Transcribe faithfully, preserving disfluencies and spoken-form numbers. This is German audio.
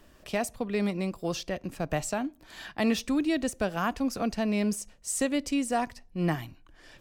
Verkehrsprobleme in den Großstädten verbessern? Eine Studie des Beratungsunternehmens Civity sagt nein.